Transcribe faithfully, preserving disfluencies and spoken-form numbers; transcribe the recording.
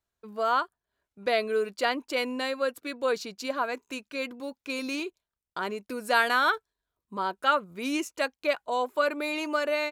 व्वा, बेंगळूरच्यान चेन्नय वचपी बशीची हांवें तिकेट बूक केली आनी तूं जाणा, म्हाका वीस टक्के ऑफर मेळ्ळी मरे.